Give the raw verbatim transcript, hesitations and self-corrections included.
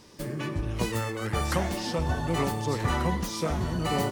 Well, here comes Santa Claus, here comes Santa Claus.